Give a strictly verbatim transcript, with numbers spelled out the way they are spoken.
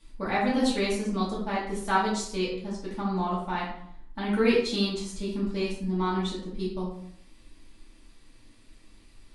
Wherever this race is multiplied, the savage state has become modified, and a great change has taken place in the manners of the people.